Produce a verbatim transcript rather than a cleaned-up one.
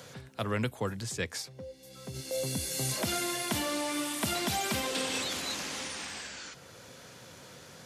at around a quarter to six.